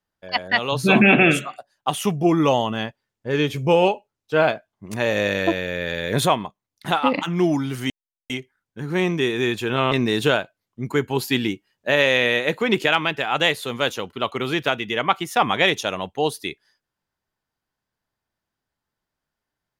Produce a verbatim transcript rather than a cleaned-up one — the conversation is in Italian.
eh, non lo so, a Subullone e dici boh, cioè eh, insomma a, a Nulvi, quindi dici no, quindi cioè in quei posti lì e, e quindi chiaramente adesso invece ho più la curiosità di dire ma chissà magari c'erano posti